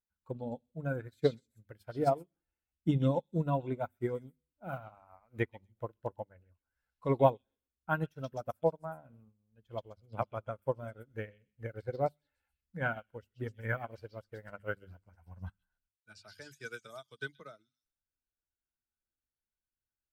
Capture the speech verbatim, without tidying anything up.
como una decisión empresarial y no una obligación uh, de, por, por convenio. Con lo cual, han hecho una plataforma, han hecho la, la plataforma de, de, de reservas, uh, pues bienvenido a las reservas que vengan a través de esa plataforma. Las agencias de trabajo temporal